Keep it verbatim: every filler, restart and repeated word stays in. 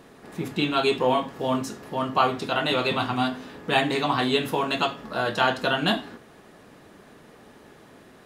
ෆිෆ්ටීන් වගේ phones phone පාවිච්චි කරන්න. ඒ වගේම හැම බ්‍රෑන්ඩ් එකකම හයි එන්ඩ් ෆෝන් එකක් charge කරන්න